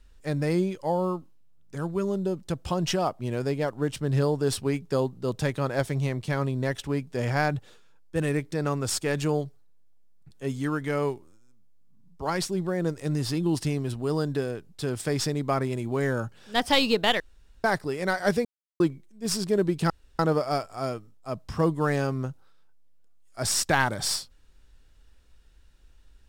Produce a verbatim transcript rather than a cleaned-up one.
and they are they're willing to to punch up. You know, they got Richmond Hill this week. They'll they'll take on Effingham County next week. They had Benedictine on the schedule a year ago. Bryce Lee Brand and, and this Eagles team is willing to to face anybody anywhere. That's how you get better. Exactly, and I, I think this is going to be kind of a, a a program, a status.